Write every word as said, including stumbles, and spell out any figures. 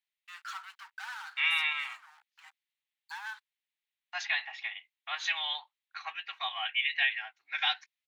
株とか、うん、確かに確かに私も株とかは入れたいなと。なんか